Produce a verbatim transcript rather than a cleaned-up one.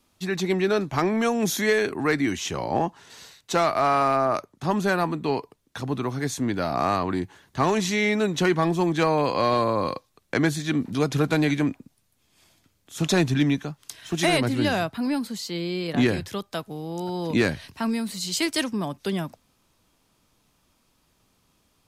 를 책임지는 박명수의 라디오쇼. 자, 아, 다음 사연 한번 또 가보도록 하겠습니다. 우리 다은 씨는 저희 방송 저 어, 엠에스지 좀 누가 들었다는 얘기 좀 솔직히 들립니까? 솔직히 네, 들려요. 해주세요. 박명수 씨 라디오 예. 들었다고. 예. 박명수 씨 실제로 보면 어떠냐고.